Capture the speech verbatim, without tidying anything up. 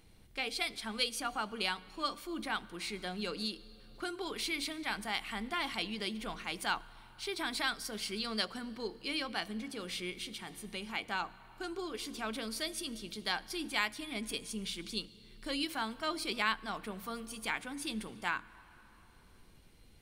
改善肠胃消化不良或腹胀不适等有益。昆布是生长在寒带海域的一种海藻，市场上所食用的昆布约有百分之九十是产自北海道。昆布是调整酸性体质的最佳天然碱性食品，可预防高血压、脑中风及甲状腺肿大。